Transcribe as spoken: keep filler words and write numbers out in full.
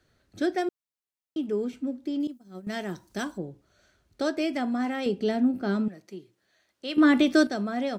જો તમે દોષ મુક્તિની ભાવના રાખતા હો તો તે તમારા એકલાનું કામ નથી. એ માટે તો તમારે